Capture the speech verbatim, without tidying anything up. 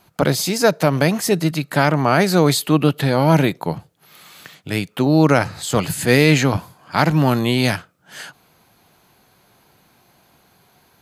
Precisa também se dedicar mais ao estudo teórico. Leitura, solfejo, harmonia.